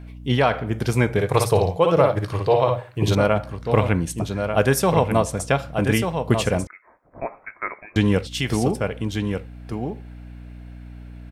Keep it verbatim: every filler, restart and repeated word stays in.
І як відрізнити простого кодера від крутого інженера-програміста. А для цього в нас в гостях Андрій Кучеренко. Chief Software Engineer два.